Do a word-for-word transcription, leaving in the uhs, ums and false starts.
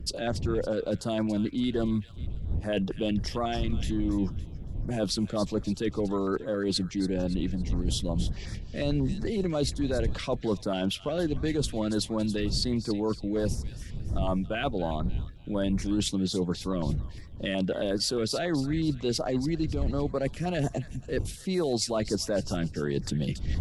after a, a time when Edom had been trying to have some conflict and take over areas of Judah and even Jerusalem. And the Edomites do that a couple of times. Probably the biggest one is when they seem to work with um, Babylon when Jerusalem is overthrown. And uh, so as I read this, I really don't know, but I kind of, it feels like it's that time period to me.